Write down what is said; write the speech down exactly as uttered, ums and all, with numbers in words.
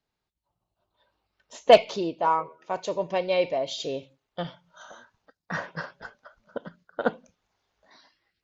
Stecchita, faccio compagnia ai pesci.